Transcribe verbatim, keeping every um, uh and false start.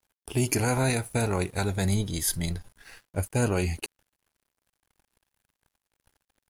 Pli gravaj aferoj elvenigis min, aferoj,